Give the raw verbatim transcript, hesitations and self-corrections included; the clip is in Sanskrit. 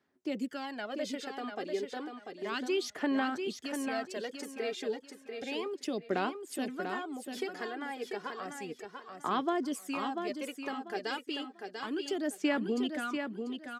नवदशशतं पर्यन्तं राजेश खन्ना इत्यस्य चलच्चित्रेषु प्रेम चोपड़ा सर्वदा मुख्यखलनायकः आसीत्। आवाजस्य व्यतिरिक्तं कदापि अनुचरस्य भूमिका